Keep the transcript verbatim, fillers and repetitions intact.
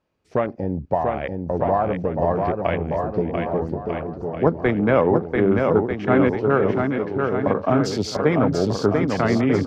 front and buy a lot of the larger items. What they know is that the China tariffs are unsustainable because the Chinese